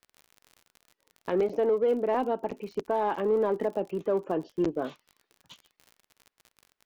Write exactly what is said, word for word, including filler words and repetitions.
Al mes de novembre va participar en una altra petita ofensiva.